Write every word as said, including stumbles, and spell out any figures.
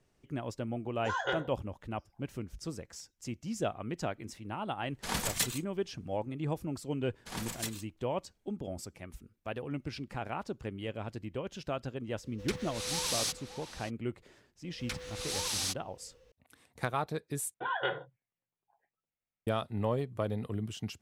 Gegner aus der Mongolei dann doch noch knapp mit fünf zu sechs. Zieht dieser am Mittag ins Finale ein, darf Sudinovic morgen in die Hoffnungsrunde und mit einem Sieg dort um Bronze kämpfen. Bei der olympischen Karate-Premiere hatte die deutsche Starterin Jasmin Jüttner aus Wiesbaden zuvor kein Glück. Sie schied nach der ersten Runde aus. Karate ist ja neu bei den Olympischen Spielen.